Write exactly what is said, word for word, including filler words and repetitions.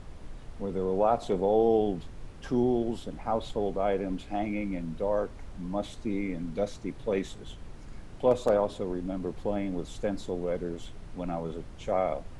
where there were lots of old tools and household items hanging in dark, musty, and dusty places. Plus, I also remember playing with stencil letters when I was a child.